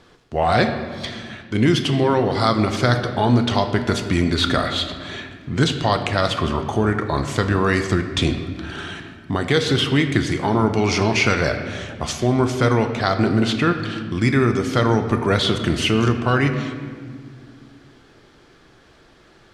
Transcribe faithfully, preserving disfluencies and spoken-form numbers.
Why? The news tomorrow will have an effect on the topic that's being discussed. This podcast was recorded on February thirteenth. My guest this week is the Honorable Jean Charest, a former federal cabinet minister, leader of the Federal Progressive Conservative Party,